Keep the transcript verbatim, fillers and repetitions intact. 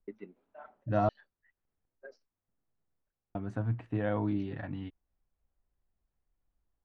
الدنيا. لا، بسافر كتير أوي يعني.